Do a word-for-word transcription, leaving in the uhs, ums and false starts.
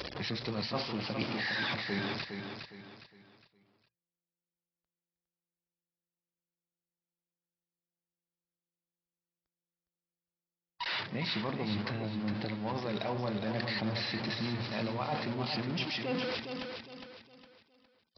بسيستم الصف الفريق الحرفي. ماشي برضه انت انت المؤاخذة الاول بقالك خمس ست سنين، لو وقعت الموسم مش مشكلة.